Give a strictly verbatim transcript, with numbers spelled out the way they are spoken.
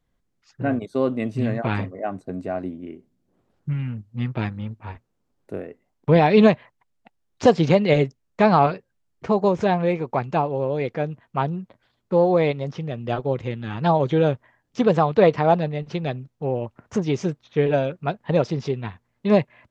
那是，你说年轻人要怎明白，么样成家立业？嗯，明白明白。对，不会啊，因为这几天也刚好透过这样的一个管道，我我也跟蛮多位年轻人聊过天的啊。那我觉得基本上我对台湾的年轻人，我自己是觉得蛮很有信心的，因为